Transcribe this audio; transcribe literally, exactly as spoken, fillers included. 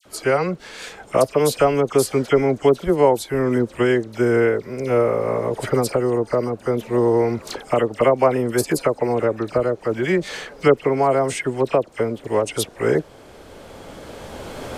Ani. Asta nu înseamnă că suntem împotriva obținerii unui proiect de uh, cofinanțare europeană pentru a recupera banii investiți acolo în reabilitarea clădirii. Drept urmare, am și votat pentru acest proiect.